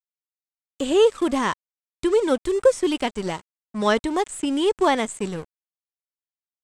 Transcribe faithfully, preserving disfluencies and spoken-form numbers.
হেই সুধা, তুমি নতুনকৈ চুলি কাটিলা! মই তোমাক চিনিয়েই পোৱা নাছিলোঁ!